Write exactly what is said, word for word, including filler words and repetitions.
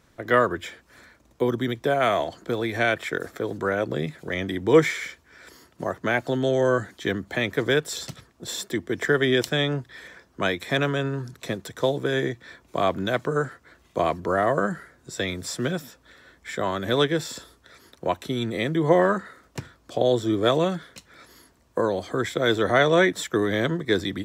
A garbage. Odie McDowell, Billy Hatcher, Phil Bradley, Randy Bush, Mark McLemore, Jim Pankovitz, the stupid trivia thing, Mike Henneman, Kent Tekulve, Bob Nepper, Bob Brower, Zane Smith, Sean Hilligus, Joaquin Andujar, Paul Zuvella, Earl Hershiser highlight, screw him because he